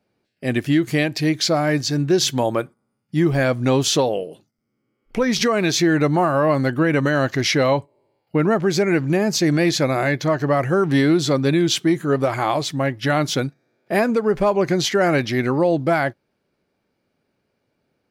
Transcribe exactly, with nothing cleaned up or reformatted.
And if you can't take sides in this moment, you have no soul. Please join us here tomorrow on The Great America Show when Representative Nancy Mason and I talk about her views on the new Speaker of the House, Mike Johnson, and the Republican strategy to roll back